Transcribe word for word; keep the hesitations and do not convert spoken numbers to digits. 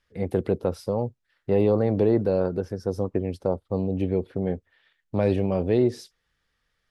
a interpretação. E aí eu lembrei da, da sensação que a gente estava falando de ver o filme mais de uma vez.